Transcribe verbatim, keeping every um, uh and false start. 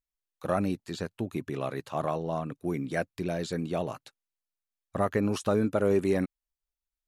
Graniittiset tukipilarit harallaan kuin jättiläisen jalat. Rakennusta ympäröivien